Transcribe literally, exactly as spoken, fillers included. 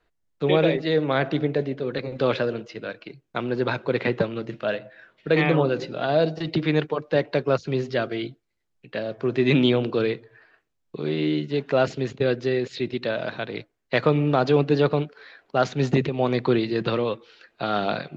তোমার সেটাই। যে মা টিফিনটা দিত ওটা কিন্তু অসাধারণ ছিল আর কি। আমরা যে ভাগ করে খাইতাম নদীর পাড়ে, ওটা হ্যাঁ কিন্তু মজা বন্ধু। ছিল। আর যে টিফিনের পর তো একটা ক্লাস মিস যাবেই, এটা প্রতিদিন নিয়ম করে। ওই যে ক্লাস মিস দেওয়ার যে স্মৃতিটা, আরে এখন মাঝে মধ্যে যখন ক্লাস মিস দিতে মনে করি, যে ধরো আহ